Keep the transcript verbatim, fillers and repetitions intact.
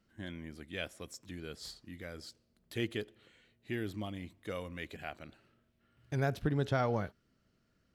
And he's like, yes, let's do this. You guys take it. Here's money. Go and make it happen. And that's pretty much how it went.